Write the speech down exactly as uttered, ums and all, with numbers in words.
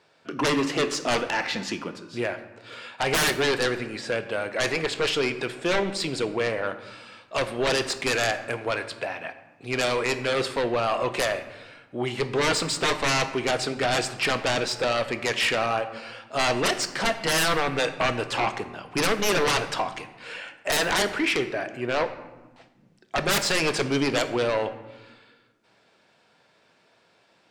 greatest hits of action sequences. Yeah, I gotta agree with everything you said, Doug. I think especially the film seems aware of what it's good at and what it's bad at. You know, it knows full well, okay, we can blow some stuff up, we got some guys to jump out of stuff and get shot. Uh, let's cut down on the on the talking, though. We don't need a lot of talking. And I appreciate that, you know. I'm not saying it's a movie that will